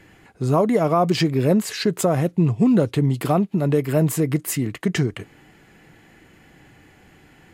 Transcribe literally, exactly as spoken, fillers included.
Saudi-arabische Grenzschützer hätten hunderte Migranten an der Grenze gezielt getötet.